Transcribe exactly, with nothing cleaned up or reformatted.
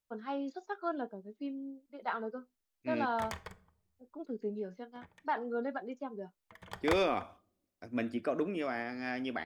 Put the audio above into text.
còn hay xuất sắc hơn là cả cái phim địa đạo này cơ. Chắc Ừ. là cũng thử tìm hiểu xem nha. Bạn gần đây bạn đi xem rồi à? Chưa, mình chỉ có đúng như bạn như bạn